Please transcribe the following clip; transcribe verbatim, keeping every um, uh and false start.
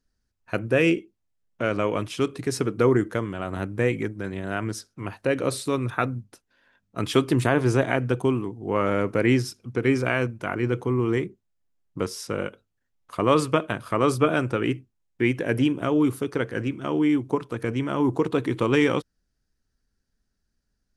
هتضايق آه، لو انشيلوتي كسب الدوري وكمل، انا هتضايق جدا يعني. انا مس- محتاج اصلا حد. انشيلوتي مش عارف ازاي قاعد ده كله، وباريس باريس قاعد عليه ده كله ليه؟ بس آه، خلاص بقى، خلاص بقى، انت بقيت بقيت قديم قوي، وفكرك قديم قوي، وكورتك قديم قوي، وكورتك ايطاليه اصلا.